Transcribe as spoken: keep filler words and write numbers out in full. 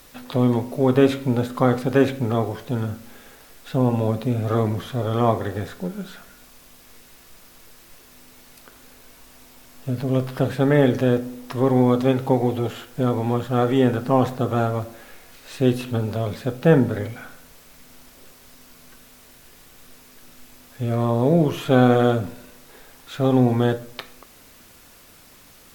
toimub kuueteistkümnendast kaheksateistkümnenda augustini samamoodi Rõõmussaare laagrikeskuses. Ja tuletatakse meelde, et Võru adventkogudus peab oma saja viiendat aastapäeva seitsmendal septembril. Ja uus sõnum, et